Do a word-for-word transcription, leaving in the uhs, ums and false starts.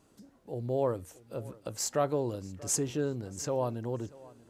or more of, of, of struggle and decision and so on in order